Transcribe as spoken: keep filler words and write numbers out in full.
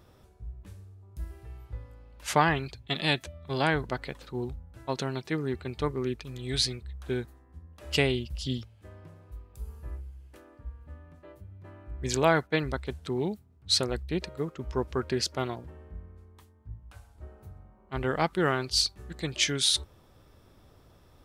Find and add a live bucket tool. Alternatively, you can toggle it in using the K key. With the live paint bucket tool selected, go to Properties panel. Under Appearance, you can choose